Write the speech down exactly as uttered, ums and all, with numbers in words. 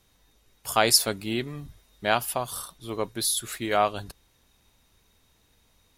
Preis vergeben, mehrfach sogar bis zu vier Jahre hintereinander.